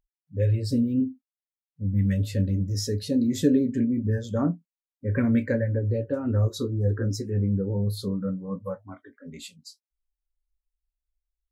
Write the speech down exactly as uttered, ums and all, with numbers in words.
The reasoning will be mentioned in this section. Usually it will be based on economic calendar data, and also we are considering the oversold and overbought market conditions.